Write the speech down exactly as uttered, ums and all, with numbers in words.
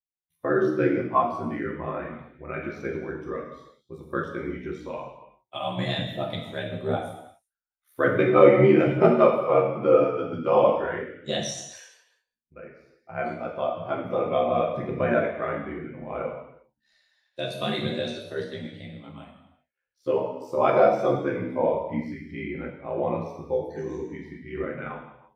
First thing that pops into your mind when I just say the word drugs was the first thing you just saw. Oh man, fucking Fred McGruff. Fred McGruff? Oh, you mean uh, uh, the, the the dog, right? Yes. Nice. I haven't I thought I haven't thought about uh, Take a Bite Out of Crime Dude in a while. That's funny, but that's the first thing that came to my mind. So so I got something called P C P, and I, I want us to both do a little P C P right now.